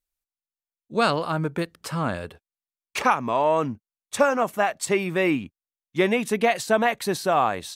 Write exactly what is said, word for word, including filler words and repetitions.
Well, I'm a bit tired. Come on, turn off that T V. You need to get some exercise.